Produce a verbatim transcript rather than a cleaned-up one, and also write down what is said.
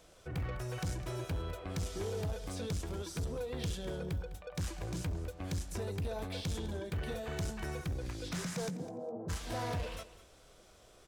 Reactive persuasion, take action again. She said, like